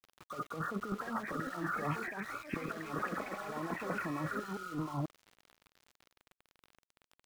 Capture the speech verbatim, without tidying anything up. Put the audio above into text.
Entonces tú tienes experiencia de tener que tratar a una persona así misma.